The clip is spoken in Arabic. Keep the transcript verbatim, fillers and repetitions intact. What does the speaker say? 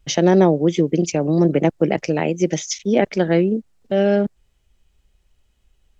عشان انا وجوزي وبنتي عموما بناكل اكل عادي، بس في اكل غريب آه